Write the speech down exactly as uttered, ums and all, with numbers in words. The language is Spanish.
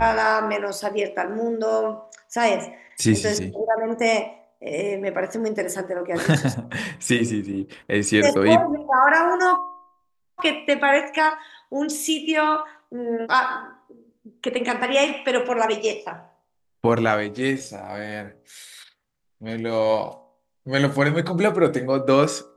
menos abierta al mundo, ¿sabes? Sí, sí, Entonces, sí. seguramente eh, me parece muy interesante lo que has dicho. Sí, sí, sí, es cierto. Después, Y venga, ahora uno que te parezca un sitio mm, ah, que te encantaría ir, pero por la belleza. por la belleza, a ver, me lo, me lo pone muy complejo, pero tengo dos